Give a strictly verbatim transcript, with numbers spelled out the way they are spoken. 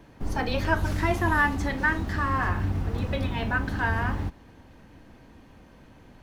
สวัสดีค่ะคนไข้สรานเชิญนั่งค่ะวันนี้เป็นยังไงบ้างคะ